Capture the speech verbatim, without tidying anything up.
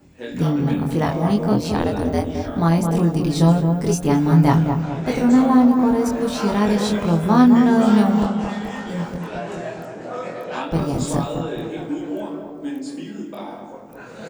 Domnul filarmonică și alături de maestrul dirijor Cristian Mandea. Petronela Nicorescu și Rareș Clovan ne experiență.